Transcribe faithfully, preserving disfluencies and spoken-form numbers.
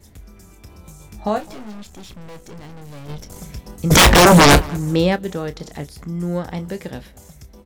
Heute nehme ich dich mit in eine Welt, in der Arbeit mehr bedeutet als nur ein Begriff.